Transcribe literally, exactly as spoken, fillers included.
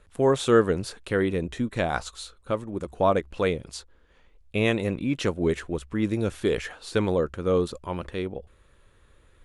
Four servants carried in two casks covered with aquatic plants, and in each of which was breathing a fish similar to those on the table.